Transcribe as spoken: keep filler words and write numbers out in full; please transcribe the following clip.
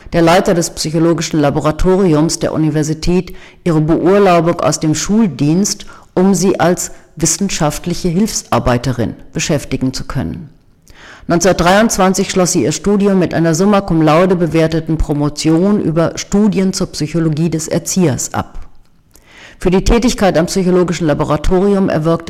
Der Leiter des psychologischen Laboratoriums der Universität ihre Beurlaubung aus dem Schuldienst, um sie als wissenschaftliche Hilfsarbeiterin beschäftigen zu können. neunzehnhundertdreiundzwanzig schloss sie ihr Studium mit einer summa cum laude bewerteten Promotion über Studien zur Psychologie des Erziehers ab. Für die Tätigkeit am psychologischen Laboratorium erwirkte